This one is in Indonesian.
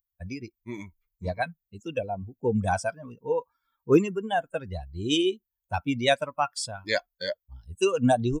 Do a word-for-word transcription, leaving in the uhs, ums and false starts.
diri. Hmm. Ya kan? Itu dalam hukum dasarnya. Oh, oh ini benar terjadi, tapi dia terpaksa. Ya, ya. Nah, itu enggak dihukum.